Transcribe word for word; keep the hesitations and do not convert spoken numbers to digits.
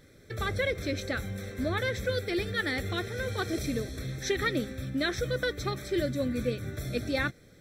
পাচারের চেষ্টা মহারাষ্ট্র ও তেলেঙ্গানায় পাঠানোর কথা ছিল, সেখানে নাশকতার ছক ছিল জঙ্গিদের। একটি